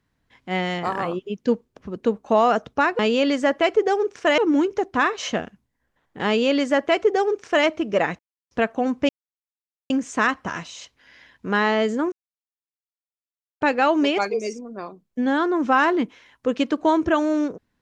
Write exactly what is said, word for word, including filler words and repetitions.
É, Aham. aí tu, tu, co- tu paga, aí eles até te dão um frete, muita taxa. Aí eles até te dão um frete grátis para compensar a taxa. Mas não pagar o Não mesmo, vale mesmo, não. não, não vale, porque tu compra um.